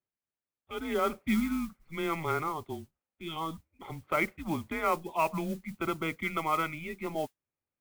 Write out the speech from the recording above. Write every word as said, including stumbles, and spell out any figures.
अरे यार सिविल में हम है ना, तो यहाँ हम साइट ही बोलते हैं। अब आप लोगों की तरह बैकएंड हमारा नहीं है कि हम